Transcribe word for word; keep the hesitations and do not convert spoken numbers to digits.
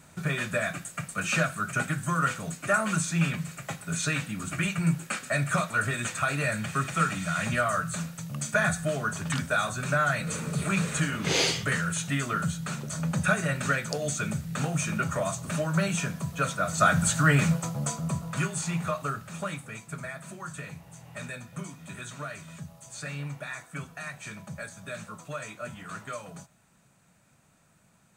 that, but Scheffler took it vertical, down the seam. The safety was beaten, and Cutler hit his tight end for thirty-nine yards. Fast forward to two thousand nine, week two, Bears-Steelers. Tight end Greg Olsen motioned across the formation, just outside the screen. You'll see Cutler play fake to Matt Forte, and then boot to his right. Same backfield action as the Denver play a year ago.